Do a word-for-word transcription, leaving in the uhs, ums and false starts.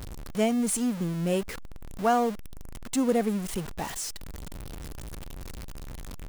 Then this evening make, well, do whatever you think best.